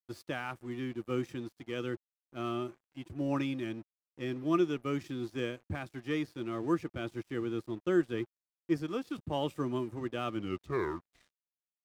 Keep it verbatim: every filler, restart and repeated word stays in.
the staff, we do devotions together uh, each morning, and, and one of the devotions that Pastor Jason, our worship pastor, shared with us on Thursday, he said, let's just pause for a moment before we dive into the text